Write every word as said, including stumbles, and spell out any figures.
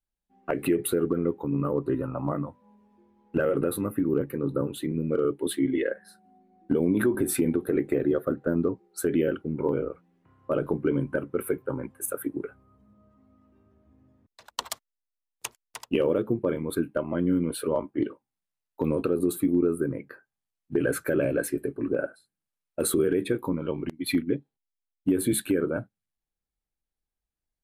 Aquí obsérvenlo con una botella en la mano. La verdad es una figura que nos da un sinnúmero de posibilidades. Lo único que siento que le quedaría faltando sería algún roedor para complementar perfectamente esta figura. Y ahora comparemos el tamaño de nuestro vampiro con otras dos figuras de N E C A, de la escala de las siete pulgadas. A su derecha con el hombre invisible y a su izquierda